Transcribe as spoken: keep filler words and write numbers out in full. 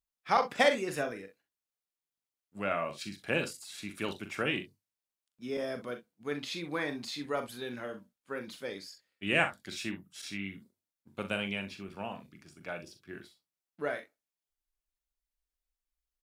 How petty is Elliot? Well, she's pissed. She feels betrayed. Yeah, but when she wins, she rubs it in her friend's face. Yeah, because she, she... But then again, she was wrong because the guy disappears. Right.